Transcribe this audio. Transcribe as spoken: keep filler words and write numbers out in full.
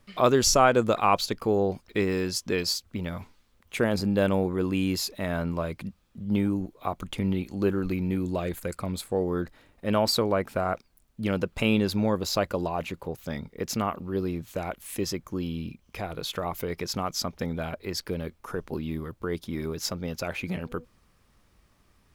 other side of the obstacle is this, you know, transcendental release and like new opportunity, literally new life that comes forward. And also like that, you know, the pain is more of a psychological thing. It's not really that physically catastrophic. It's not something that is going to cripple you or break you. It's something that's actually going to pre-